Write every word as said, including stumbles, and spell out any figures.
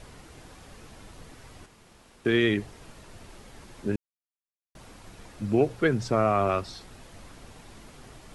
Sí. ¿Vos pensás